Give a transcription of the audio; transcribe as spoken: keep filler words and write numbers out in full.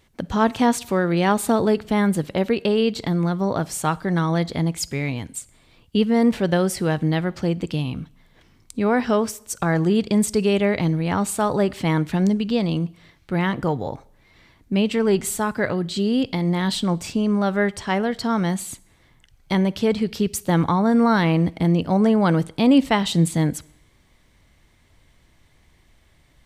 the podcast for Real Salt Lake fans of every age and level of soccer knowledge and experience, even for those who have never played the game. Your hosts are lead instigator and Real Salt Lake fan from the beginning, Brant Goebel, Major League Soccer O G and national team lover Tyler Thomas, and the kid who keeps them all in line and the only one with any fashion sense.